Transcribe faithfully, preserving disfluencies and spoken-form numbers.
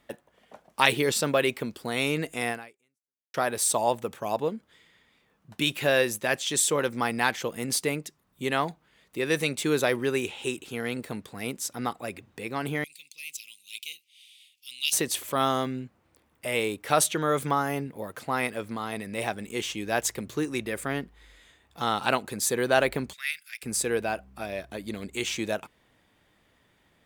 I hear somebody complain and I try to solve the problem because that's just sort of my natural instinct, you know? The other thing too is I really hate hearing complaints. I'm not like big on hearing complaints. I don't like it unless it's from a customer of mine or a client of mine and they have an issue. That's completely different. Uh, I don't consider that a complaint. I consider that a, a, you know, an issue that